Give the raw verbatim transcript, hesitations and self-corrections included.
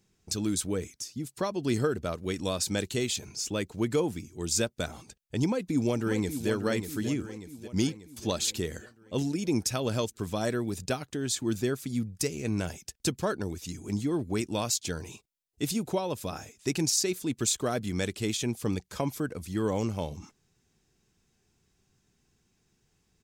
To lose weight, you've probably heard about weight loss medications like Wegovy or Zepbound, and you might be wondering if they're right for you. Meet PlushCare, a leading telehealth provider with doctors who are there for you day and night to partner with you in your weight loss journey. If you qualify, they can safely prescribe you medication from the comfort of your own home.